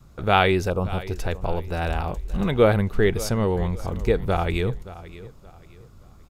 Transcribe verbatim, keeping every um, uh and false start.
values. I don't have to type all of that out. I'm going to go ahead and create a similar one called get value.